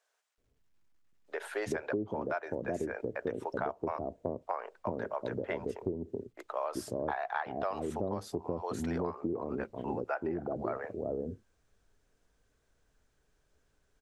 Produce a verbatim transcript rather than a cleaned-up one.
The face the and the paw, that is the, the, the, the focal point, point of the, of the, the painting, painting. Because, because I, I don't I focus don't mostly on, on the clothes that they are wearing. wearing.